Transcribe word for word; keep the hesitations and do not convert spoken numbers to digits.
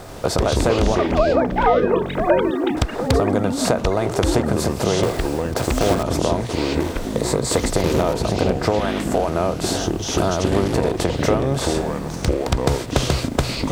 So let's say we want to, so I'm going to set the length of sequence of three to four notes long. It's at sixteen notes. I'm going to draw in four notes. Uh, I've routed it to drums.